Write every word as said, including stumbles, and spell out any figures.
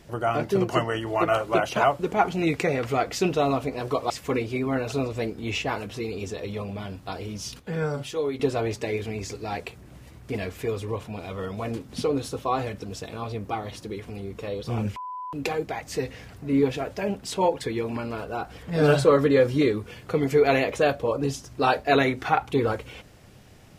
Ever gone to the point the, where you want to lash the, out? The Paps in the U K have, like, sometimes I think they've got, like, funny humour, and sometimes I think you shouting obscenities at a young man. Like, he's... Yeah. I'm sure he does have his days when he's, like, you know, feels rough and whatever, and when some of the stuff I heard them saying, I was embarrassed to be from the U K. It was like, mm. go back to the U S. Like, don't talk to a young man like that. Yeah. And I saw a video of you coming through L A X airport, and this, like, L A Pap dude, like...